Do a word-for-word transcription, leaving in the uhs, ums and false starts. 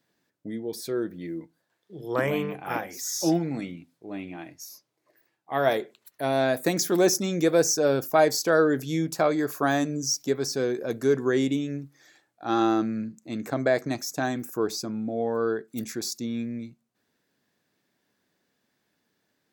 We will serve you Lang ice. ice. Only Lang ice. All right. Uh, thanks for listening. Give us a five-star review. Tell your friends. Give us a, a good rating. Um, and come back next time for some more interesting